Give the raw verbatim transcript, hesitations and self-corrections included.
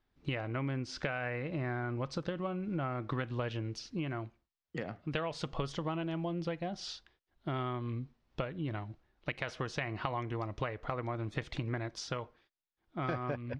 Yeah, No Man's Sky and what's the third one? Uh, Grid Legends, you know. Yeah. They're all supposed to run on M ones, I guess. Um, but, you know, like Casper was saying, how long do you want to play? Probably more than fifteen minutes. So, um,